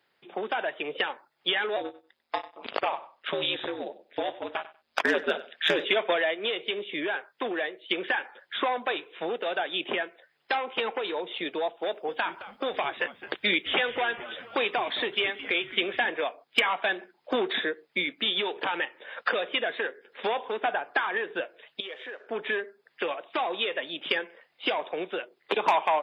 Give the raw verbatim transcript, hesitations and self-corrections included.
菩萨的形象，阎罗道初一十五佛菩萨日子是学佛人念经许愿度人行善双倍福德的一天。当天会有许多佛菩萨护法神与天官会到世间给行善者加分护持与庇佑他们。可惜的是，佛菩萨的大日子也是不知者造业的一天。小童子，请好好